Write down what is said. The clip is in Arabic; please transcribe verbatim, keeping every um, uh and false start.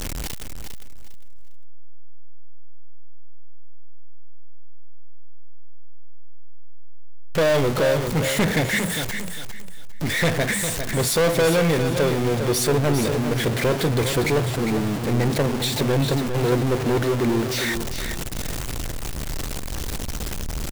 فاهمك اه. بس هو فعلا يعني انت بتبص لها ان الخبرات اتضافت لك ان انت ما كنتش تبقى انت من غير ما تمر بال